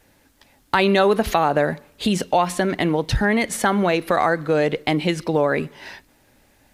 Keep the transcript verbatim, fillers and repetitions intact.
I know the Father. He's awesome and will turn it some way for our good and his glory.